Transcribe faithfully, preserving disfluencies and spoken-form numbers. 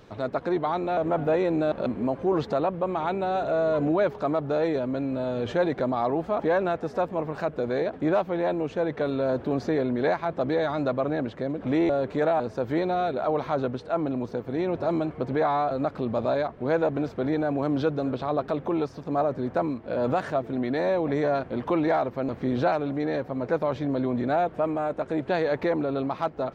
احنا تقريبا عندنا مبدئيا ما نقولش تلبم، عندنا موافقه مبدئيه من شركه معروفه في انها تستثمر في الخط هذايا، اضافه لانه الشركه التونسيه للملاحه طبيعي عندها برنامج كامل لكراء سفينه، اول حاجه باش تامن المسافرين وتامن بطبيعه نقل البضائع، وهذا بالنسبه لنا مهم جدا باش على الاقل كل الاستثمارات اللي تم ضخها في الميناء، واللي هي الكل يعرف ان في جهر الميناء فما ثلاثة وعشرين مليون دينار، فما تقريبا تهيئه كامله للمحطه